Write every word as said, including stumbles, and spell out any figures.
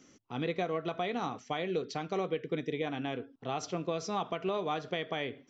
America రోడ్లపైన ఫైళ్లు చంకలో పెట్టుకుని తిరిగానన్నారు. రాష్ట్రం కోసం అప్పట్లో వాజ్పేయిపై